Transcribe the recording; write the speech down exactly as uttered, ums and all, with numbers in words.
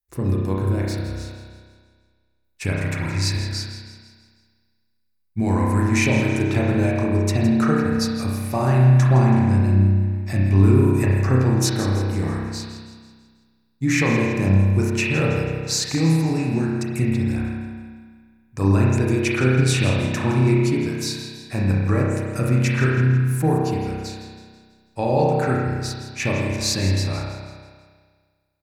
From the Book of Exodus, chapter twenty-six. Moreover, you shall make the tabernacle with ten curtains of fine twined linen and blue and purple and scarlet yarns. You shall make them with cherubim skillfully worked into them. The length of each curtain shall be twenty-eight cubits, and the breadth of each curtain four cubits. All the curtains shall be the same size.